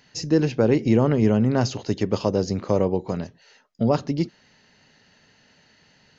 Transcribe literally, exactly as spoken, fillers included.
کسی دلش برای ایران و ایرانی نسوخته که بخواد از این کارا بکنه. اون وقت دیگه